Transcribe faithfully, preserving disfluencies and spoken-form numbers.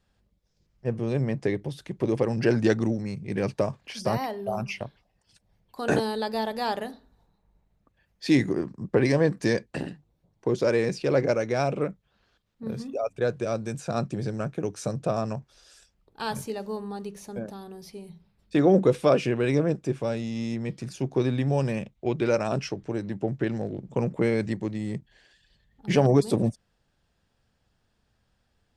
Mi è venuto in mente che, posso, che potevo fare un gel di agrumi, in realtà. Ci sta anche in Bello. Francia. Con la gara gar? Sì, praticamente puoi usare sia la Caragar, eh, Mhm. sia altri add- addensanti, mi sembra anche l'Oxantano. Ah Eh, sì, la gomma di eh. Xantano, sì. Sì, comunque è facile, praticamente fai, metti il succo del limone o dell'arancio oppure di pompelmo, qualunque tipo di... Diciamo questo Agrume. funziona